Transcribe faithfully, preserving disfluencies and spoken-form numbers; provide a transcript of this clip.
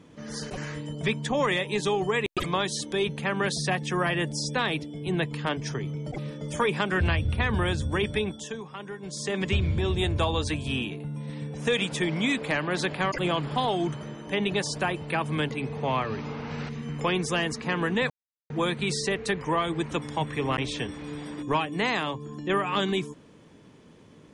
Victoria is already the most speed camera saturated state in the country. three hundred eight cameras reaping two hundred seventy million dollars a year. thirty-two new cameras are currently on hold pending a state government inquiry. Queensland's camera network is set to grow with the population. Right now, there are only